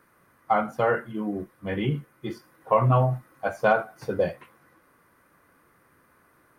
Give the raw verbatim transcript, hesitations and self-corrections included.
Ansar u Mehdi is Colonel Asad Sadeh.